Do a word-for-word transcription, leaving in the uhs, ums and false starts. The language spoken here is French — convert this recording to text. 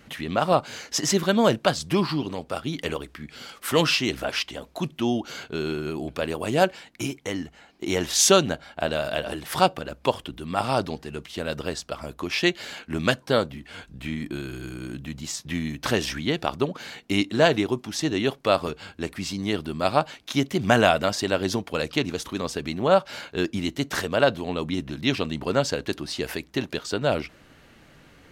tuer Marat. C'est, c'est vraiment, elle passe deux jours dans Paris, elle aurait pu flancher, elle va acheter un couteau euh, au Palais Royal, et elle... Et elle sonne, à la, à la, elle frappe à la porte de Marat, dont elle obtient l'adresse par un cocher, le matin du, du, euh, du, dix, du treize juillet, pardon. Et là, elle est repoussée d'ailleurs par euh, la cuisinière de Marat, qui était malade. Hein, c'est la raison pour laquelle il va se trouver dans sa baignoire. Euh, il était très malade, on l'a oublié de le dire. Jean-Denis Bredin, ça a peut-être aussi affecté le personnage.